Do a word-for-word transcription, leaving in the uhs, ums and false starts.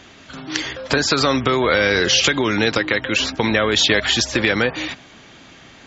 Ten sezon był e, szczególny, tak jak już wspomniałeś, jak wszyscy wiemy.